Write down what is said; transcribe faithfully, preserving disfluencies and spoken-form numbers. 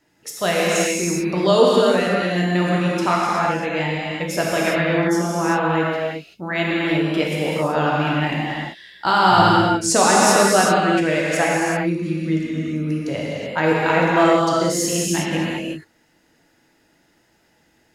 place, we blow through it, and then nobody talks about it again, except like every once in a while, like randomly a GIF will go out on the internet. Um, so I'm so glad we enjoyed it, because I really, really, really did. I, I loved this scene, I think